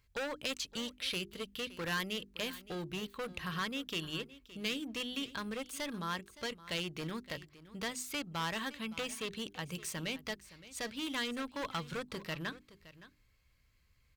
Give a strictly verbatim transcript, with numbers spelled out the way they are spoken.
O H E क्षेत्र के पुराने एफ ओ बी को ढहाने के लिए नई दिल्ली अमृतसर मार्ग पर कई दिनों तक दस से बारह घंटे से भी अधिक समय तक सभी लाइनों को अवरुद्ध करना,